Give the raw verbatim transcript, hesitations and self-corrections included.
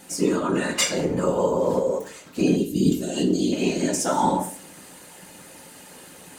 sur le traîneau qui vit venir son